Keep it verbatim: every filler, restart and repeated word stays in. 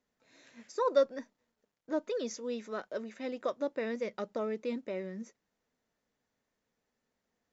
So the the thing is with uh, with helicopter parents and authoritarian parents,